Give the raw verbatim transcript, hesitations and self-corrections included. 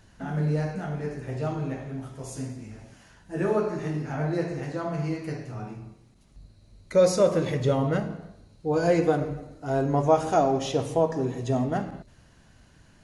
عملياتنا عمليات الحجامه اللي احنا مختصين فيها. ادوات عمليات الحجامه هي كالتالي: كاسات الحجامه، وايضا المضخه او الشفاط للحجامه،